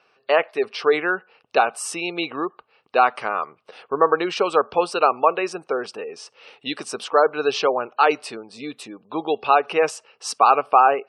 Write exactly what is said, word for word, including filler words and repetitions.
active trader dot c m e group dot com. Remember, new shows are posted on Mondays and Thursdays. You can subscribe to the show on iTunes, YouTube, Google Podcasts, Spotify,